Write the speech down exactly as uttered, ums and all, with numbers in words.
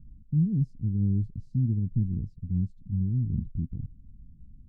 From this arose a singular prejudice against New England people.